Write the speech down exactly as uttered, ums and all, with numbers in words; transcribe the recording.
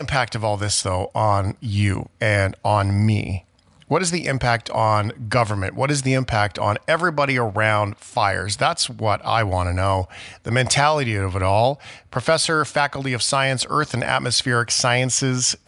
impact of all this, though, on you and on me? What is the impact on government? What is the impact on everybody around fires? That's what I want to know. The mentality of it all. Professor, Faculty of Science, Earth and Atmospheric Sciences,